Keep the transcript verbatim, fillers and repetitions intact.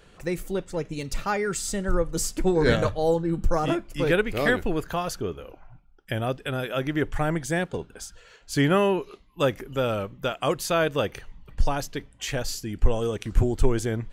They flipped like the entire center of the store yeah. into all new product. You, you got to be oh, careful yeah. with Costco though, and I'll and I'll give you a prime example of this. So you know, like the the outside like plastic chests that you put all like your pool toys in.